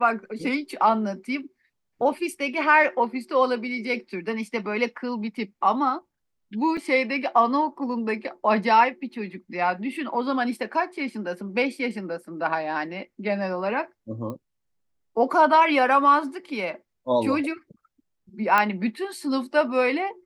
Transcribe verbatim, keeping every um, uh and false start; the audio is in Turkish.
Bak şeyi anlatayım. Ofisteki her ofiste olabilecek türden işte böyle kıl bir tip ama bu şeydeki anaokulundaki acayip bir çocuktu ya. Düşün o zaman işte kaç yaşındasın? Beş yaşındasın daha yani genel olarak. Aha. O kadar yaramazdı ki Allah. Çocuk yani bütün sınıfta böyle